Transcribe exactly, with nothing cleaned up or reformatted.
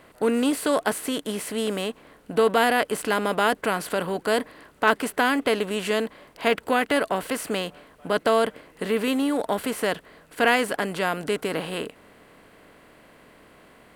انیس سو اسی عیسوی میں دوبارہ اسلام آباد ٹرانسفر ہو کر پاکستان ٹیلی ویژن ہیڈکوارٹر آفس میں بطور ریونیو آفیسر فرائض انجام دیتے رہے۔